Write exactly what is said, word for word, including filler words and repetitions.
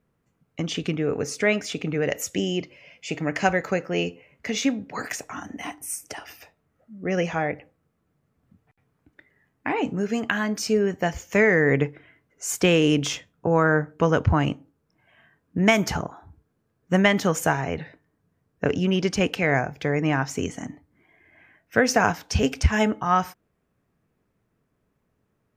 And she can do it with strength. She can do it at speed. She can recover quickly because she works on that stuff really hard. All right, moving on to the third stage or bullet point. Mental. The mental side that you need to take care of during the off season. First off, take time off